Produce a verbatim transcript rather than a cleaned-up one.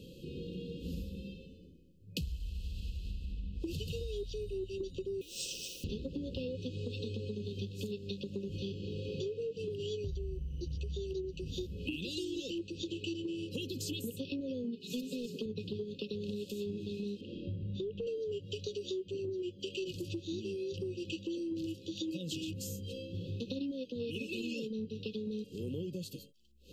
中動画にすごい。タコプの手をカットしたところがカットやったところか。円盤がない以上、一時より二時。いろいろな半年だからな。報告します。昔のように刻んだ一頭できるわけではないというのだな。シンプルになったけどシンプルになったからこそヒーロー違法が勝つようになってしまった。当たり前といえば当たり前なんだけどな。思い出したぞ。